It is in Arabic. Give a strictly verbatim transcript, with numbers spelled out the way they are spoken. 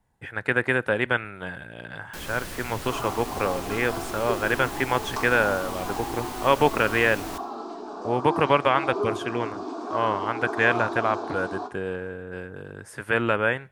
احنا كده كده تقريبا آه، مش عارف في ماتشة بكرة ولا ايه، بس اه غالبا في ماتش كده بعد بكرة. اه بكرة الريال، وبكرة برضو عندك برشلونة. اه عندك ريال هتلعب ضد آه، سيفيلا باين.